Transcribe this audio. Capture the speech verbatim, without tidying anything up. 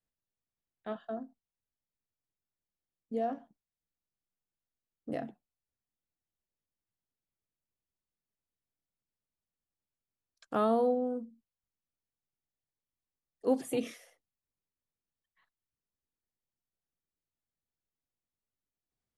Ajá, ya, ya. Oh, upsí.